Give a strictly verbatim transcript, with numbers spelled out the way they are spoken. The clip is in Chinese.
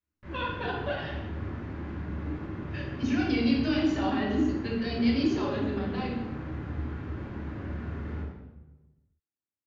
你说年龄段小还是是呃呃年龄小的是吗？大概